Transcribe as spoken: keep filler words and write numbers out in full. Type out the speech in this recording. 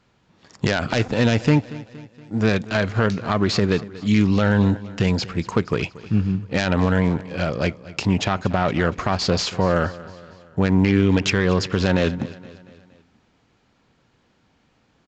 Yeah, I th- and I think that I've heard Aubrey say that you learn things pretty quickly. Mm-hmm. And I'm wondering, uh, like, can you talk about your process for when new material is presented?